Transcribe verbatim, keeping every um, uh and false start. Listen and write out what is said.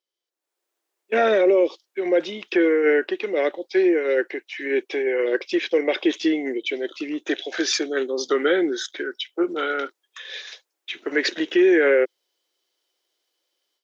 Bien, alors, on m'a dit que quelqu'un m'a raconté euh, que tu étais euh, actif dans le marketing, que tu as une activité professionnelle dans ce domaine. Est-ce que tu peux me, tu peux m'expliquer euh,